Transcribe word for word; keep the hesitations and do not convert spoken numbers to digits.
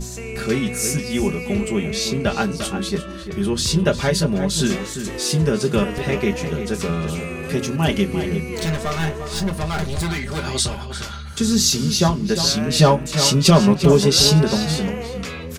可以刺激我的工作，有新的案子出现，比如说新的拍摄模式，新的这个 package 的这个可以去卖给别人，新的方案，新的方案，你这个语汇好少，就是行销，你的行销，行销有没有多一些新的东西？